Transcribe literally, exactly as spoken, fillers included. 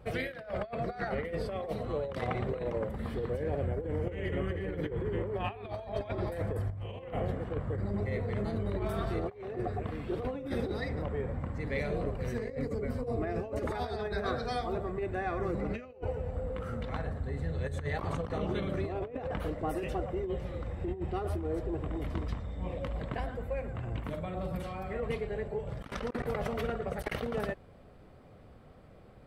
Chị bé áo rồi. Mày hốt cho tao này, nó lên miền đây áo rồi. Para, estoy diciendo eso ya pasó cada uno en frío. El padre del partido, un tal si me ve que me sacó mucho. Tanto fueron. Creo que hay que tener un corazón grande para sacar una de